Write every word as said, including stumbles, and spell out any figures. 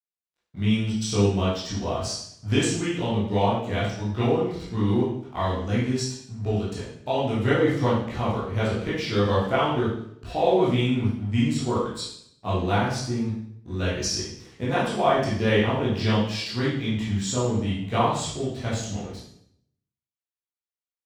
means so much to us. This week on the broadcast, we're going through our latest bulletin. On the very front cover, it has a picture of our founder, Paul Levine, with these words, "A lasting legacy." And that's why today I'm going to jump straight into some of the gospel testimonies